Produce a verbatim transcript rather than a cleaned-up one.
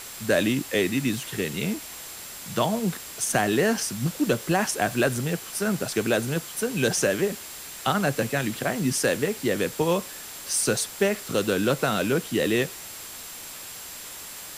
d'aller aider les Ukrainiens. Donc, ça laisse beaucoup de place à Vladimir Poutine, parce que Vladimir Poutine le savait. En attaquant l'Ukraine, il savait qu'il n'y avait pas ce spectre de l'OTAN-là qui allait